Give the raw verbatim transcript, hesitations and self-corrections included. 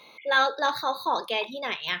แล้วแล้วเขาขอแกที่ไหนอะ